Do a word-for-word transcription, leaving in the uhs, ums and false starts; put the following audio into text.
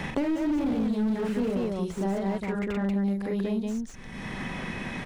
There's a meaning in your field, he said after returning their greetings.